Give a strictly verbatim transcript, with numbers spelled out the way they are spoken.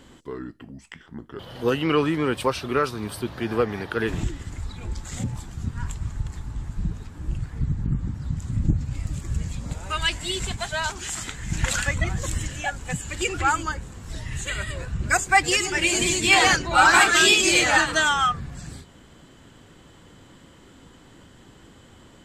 ставит русских на колени. Владимир Владимирович, ваши граждане встают перед вами на колени. Помогите, пожалуйста. Господин президент, господин президент. Господин президент, помогите нам.